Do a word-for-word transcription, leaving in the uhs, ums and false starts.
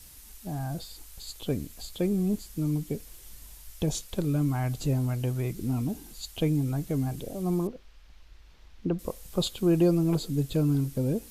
as string. String means നമുക്ക് test എല്ലാം add ചെയ്യാൻ വേണ്ടി ഉപയോഗിക്കുന്നതാണ് string എന്ന കമാൻഡ്. നമ്മൾ ഫസ്റ്റ് വീഡിയോ നിങ്ങൾ ശ്രദ്ധിച്ചാൽ നിങ്ങൾക്കത്